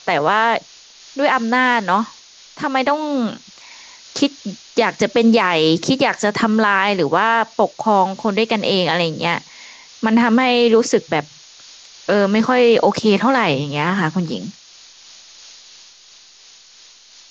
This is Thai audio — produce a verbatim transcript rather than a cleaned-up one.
แต่ว่าด้วยอำนาจเนาะทำไมต้องคิดอยากจะเป็นใหญ่คิดอยากจะทำลายหรือว่าปกครองคนด้วยกันเองอะไรอย่างเงี้ยมันทำให้รู้สึกแบบเออไม่ค่อยโอเคเท่าไหร่อย่างเงี้ยค่ะคุณหญิง